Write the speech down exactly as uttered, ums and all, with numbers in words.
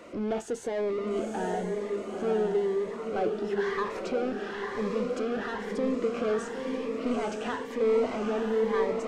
necessarily um, really, like, you have to, and we do have to, because he had cat flu, and then he had